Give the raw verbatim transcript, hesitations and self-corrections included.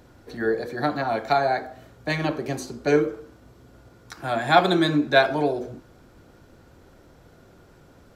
If you're, if you're hunting out a kayak, banging up against a boat, uh, having them in that little